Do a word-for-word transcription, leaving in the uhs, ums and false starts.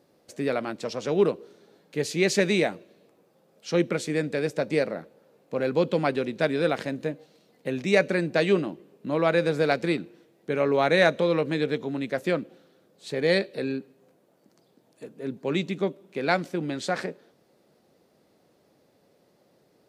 Castilla-La Mancha. Os aseguro que si ese día soy presidente de esta tierra por el voto mayoritario de la gente, el día treinta y uno, no lo haré desde el atril, pero lo haré a todos los medios de comunicación, seré el, el político que lance un mensaje